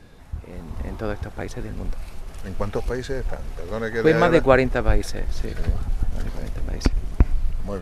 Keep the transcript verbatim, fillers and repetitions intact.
en, en todos estos países del mundo. ¿En cuántos países están? Perdone que pues más de cuarenta países, sí, sí. Más de cuarenta países.